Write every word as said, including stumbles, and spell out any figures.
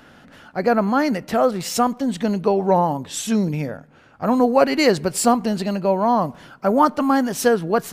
I got a mind that tells me something's going to go wrong soon here. I don't know what it is, but something's going to go wrong. I want the mind that says, what's